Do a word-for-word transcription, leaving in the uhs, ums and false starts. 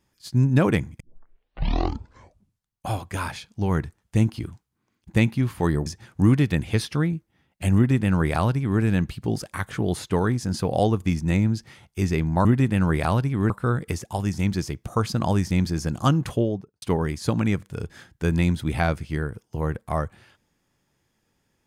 It's noting. Oh gosh, Lord, thank you. Thank you for your rooted in history and rooted in reality, rooted in people's actual stories. And so all of these names is a mark, rooted in reality. Marker is all these names is a person. All these names is an untold story. So many of the, the names we have here, Lord, are